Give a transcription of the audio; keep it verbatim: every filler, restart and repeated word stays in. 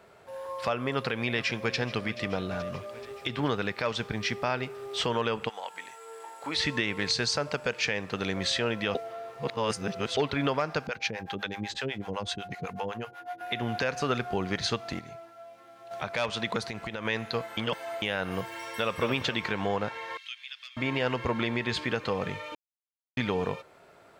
Fa almeno tremilacinquecento vittime all'anno ed una delle cause principali sono le automobili, cui si deve il sessanta per cento delle emissioni di oltre il novanta per cento delle emissioni di monossido di carbonio ed un terzo delle polveri sottili. A causa di questo inquinamento, in ogni anno, nella provincia di Cremona, duemila bambini hanno problemi respiratori. Di loro